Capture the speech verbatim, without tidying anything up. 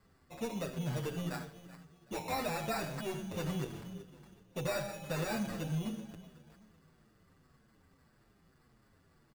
قمة هدفنا وقالها بعد كبير وبعد بيان خدمة